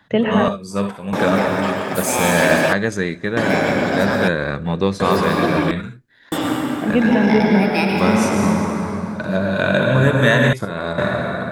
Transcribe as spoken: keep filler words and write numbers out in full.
اه تلحق. بالظبط، ممكن ألحق، بس آه، حاجة زي كده بجد موضوع صعب يعني، فاهماني؟ جدا جدا. بس اه آه، المهم يعني ف